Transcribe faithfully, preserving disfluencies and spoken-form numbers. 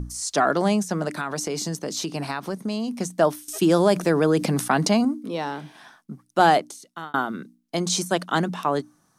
startling, some of the conversations that she can have with me, because they'll feel like they're really confronting. Yeah. But, um, and she's like unapologetic